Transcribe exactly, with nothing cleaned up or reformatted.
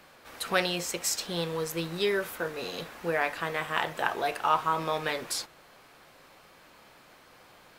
twenty sixteen was the year for me where I kind of had that like aha moment.